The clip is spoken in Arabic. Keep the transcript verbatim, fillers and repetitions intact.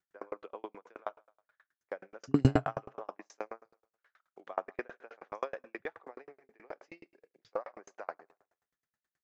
ده برضه أول ما طلع كان الناس إمم، كلّها إمم. قاعدة طالعة بيه السما، وبعد كده اختفى، فهو اللي بيحكم عليه من دلوقتي بصراحة مستعجل.